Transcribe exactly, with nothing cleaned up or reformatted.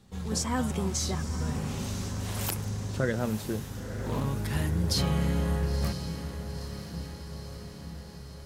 我虾子给你吃啊。挑给他们吃。我看见